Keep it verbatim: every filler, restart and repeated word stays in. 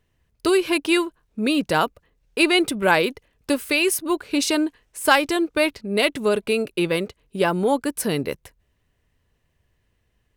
تُہۍ ہیٚکِو mat up, event bright تہٕ فیس بک ہِشن سائٹن پٮ۪ٹھ نیٹ ورکنگ ایونٹ یا موقعہٕ ژھٲنٛڑتھ۔